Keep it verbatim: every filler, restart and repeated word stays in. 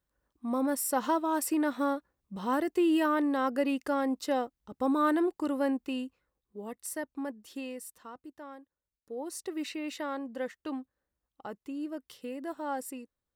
मम सहवासिनः भारतीयान् नागरिकान् च अपमानं कुर्वन्ति वाट्साप् मध्ये स्थापितान् पोस्ट् विशेषान् द्रष्टुम् अतीव खेदः आसीत्।